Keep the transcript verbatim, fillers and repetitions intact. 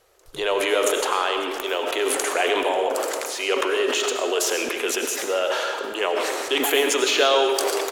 You know, if you have the time, you know, give Dragon Ball Z Abridged a listen, because it's the, you know, big fans of the show.